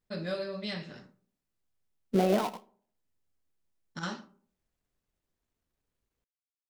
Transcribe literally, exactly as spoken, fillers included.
有没有用面粉没有，啊？